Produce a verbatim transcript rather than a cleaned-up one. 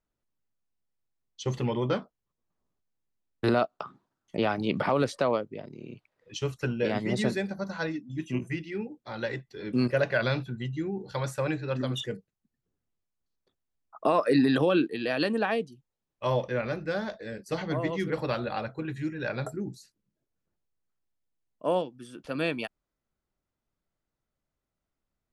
شفت الموضوع ده؟ لا، يعني بحاول استوعب يعني. شفت ال- يعني الفيديو مثلا. زي انت فاتح على اليوتيوب م- فيديو لقيت م. جالك اعلان في الفيديو خمس ثواني وتقدر تعمل ماشي. سكيب. اه، اللي هو ال- الاعلان العادي. اه الاعلان ده آه، صاحب اه اه الفيديو فهمت. بياخد على على كل فيو للاعلان فلوس. اه بز... تمام يعني.